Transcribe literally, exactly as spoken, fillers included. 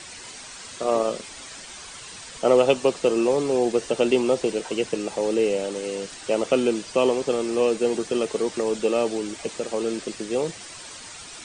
اه انا بحب اكسر اللون وبس اخليه مناسب للحاجات اللي حواليا يعني يعني اخلي الصالة مثلا اللي هو زي ما قلت لك الركنة والدولاب والحتة اللي حوالين التلفزيون